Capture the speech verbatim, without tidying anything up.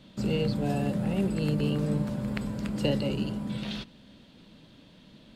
This is what I'm eating today.